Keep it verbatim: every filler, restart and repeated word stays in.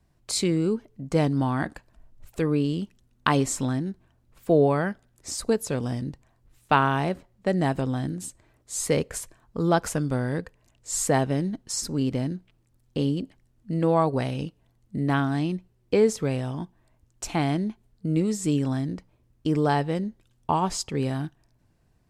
two, Denmark, three, Iceland, four, Switzerland, five, the Netherlands, six, Luxembourg, seven, Sweden, eight, Norway, nine, Israel, ten, New Zealand, eleven, Austria,